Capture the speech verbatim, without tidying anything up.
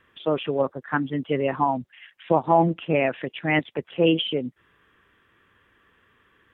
social worker comes into their home for home care, for transportation,